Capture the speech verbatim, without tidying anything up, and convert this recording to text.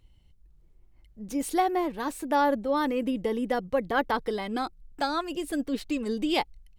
जिसलै में रसदार दोहाने दी डली दा बड्डा टक्क लैन्नां तां मिगी संतुश्टी मिलदी ऐ।